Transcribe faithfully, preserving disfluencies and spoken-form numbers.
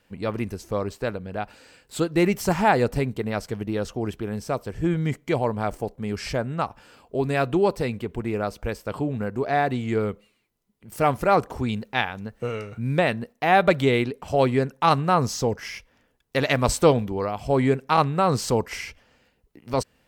Jag vill inte ens föreställa mig det. Så det är lite så här jag tänker när jag ska värdera skådespelarinsatser. Hur mycket har de här fått mig att känna? Och när jag då tänker på deras prestationer, då är det ju framförallt Queen Anne. Mm. Men Abigail har ju en annan sorts, eller Emma Stone då, har ju en annan sorts, vad,